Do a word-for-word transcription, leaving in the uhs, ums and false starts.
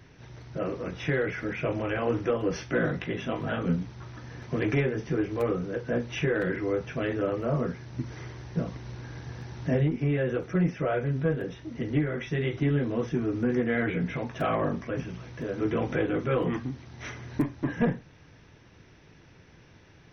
uh, uh, chairs for someone. I always build a spare in case something happened. When he gave this to his mother, that, that chair is worth twenty thousand dollars. You know. And he, he has a pretty thriving business in New York City, dealing mostly with millionaires in Trump Tower and places like that who don't pay their bills. Mm-hmm.